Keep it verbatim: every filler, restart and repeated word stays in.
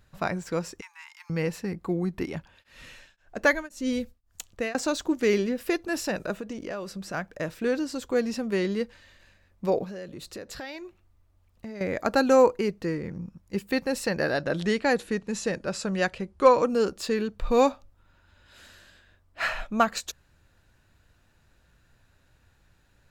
Faktisk også en, en masse gode idéer. Og der kan man sige, da jeg så skulle vælge fitnesscenter, fordi jeg jo som sagt er flyttet, så skulle jeg ligesom vælge, hvor havde jeg lyst til at træne. Øh, og der lå et, øh, et fitnesscenter, eller der ligger et fitnesscenter, som jeg kan gå ned til på maks